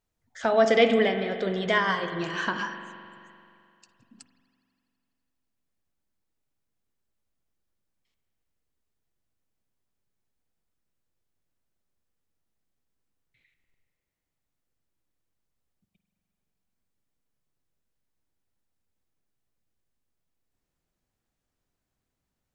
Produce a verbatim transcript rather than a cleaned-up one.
เขาว่าจะได้ดูแลแมวตัวนี้ได้อย่างเงี้ยค่ะ